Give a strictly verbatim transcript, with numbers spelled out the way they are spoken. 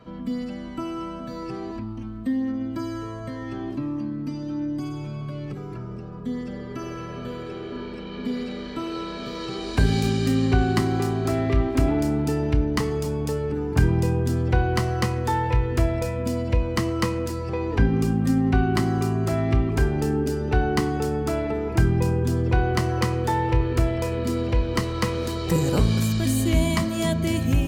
Ты рок спасения, ты